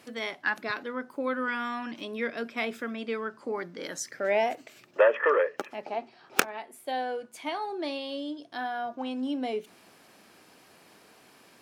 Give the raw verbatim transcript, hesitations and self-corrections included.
that I've got the recorder on and you're okay for me to record this, correct? That's correct. Okay. All right. So tell me uh, when you moved.